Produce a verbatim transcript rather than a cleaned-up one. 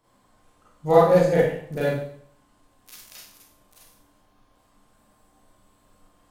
What is it then?